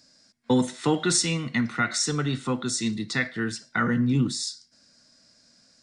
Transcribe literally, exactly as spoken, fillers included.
Both focusing and proximity focusing detectors are in use.